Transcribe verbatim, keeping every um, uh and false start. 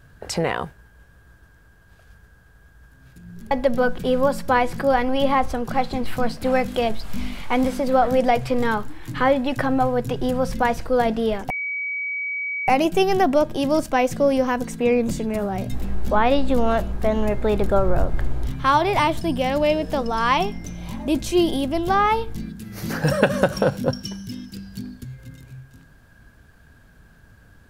to know. Read the book Evil Spy School, and we had some questions for Stuart Gibbs, and this is what we'd like to know. How did you come up with the Evil Spy School idea? Anything in the book Evil Spy School you have experienced in your life. Why did you want Ben Ripley to go rogue? How did Ashley get away with the lie? Did she even lie?